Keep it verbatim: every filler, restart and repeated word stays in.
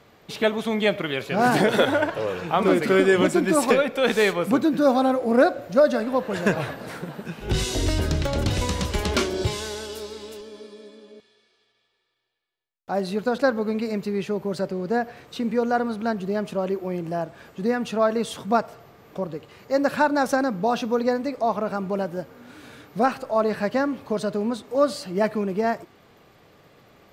ishkal bo'lsa unga ham turib berishadi. Hammasi to'yday bo'lsin desa. To'y to'yday bo'lsin. Butun to'yxonani urib, joy-joyiga qo'yib qo'yishadi. Aziz yurtdoshlar, bugungi M T V Show ko'rsatuvida chempionlarimiz bilan juda ham chiroyli o'yinlar, juda ham chiroyli suhbat qurdik. Endi har narsani boshi bo'lganidek oxiri ham bo'ladi. Vaqt oliy hakam, ko'rsatuvimiz o'z yakuniga